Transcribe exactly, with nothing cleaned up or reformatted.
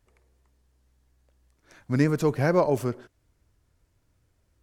Wanneer we het ook hebben over